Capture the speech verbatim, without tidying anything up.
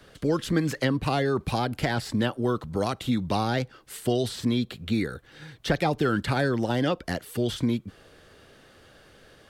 Sportsman's Empire Podcast Network, brought to you by Full Sneak Gear. Check out their entire lineup at Full Sneak.